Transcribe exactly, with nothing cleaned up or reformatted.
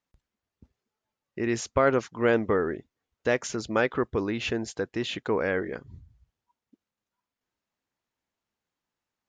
It is part of Granbury, Texas Micropolitan Statistical Area.